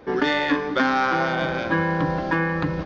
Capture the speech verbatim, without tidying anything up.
by.